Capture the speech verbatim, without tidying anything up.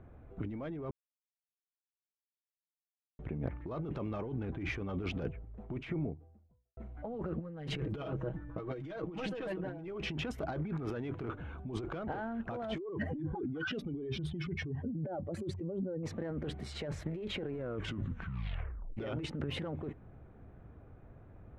Внимание, вопрос. Например. Ладно, там народное, это еще надо ждать. Почему? О, как мы начали. Да. Я очень часто, мне очень часто обидно за некоторых музыкантов, а, актеров. Я, честно говоря, сейчас не шучу. Да, послушайте, можно, несмотря на то, что сейчас вечер, я, да. я обычно по вечерам кофе